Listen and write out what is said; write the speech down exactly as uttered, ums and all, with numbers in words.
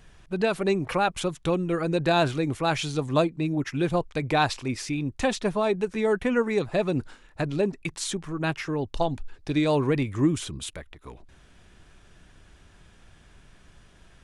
The deafening claps of thunder and the dazzling flashes of lightning which lit up the ghastly scene testified that the artillery of heaven had lent its supernatural pomp to the already gruesome spectacle.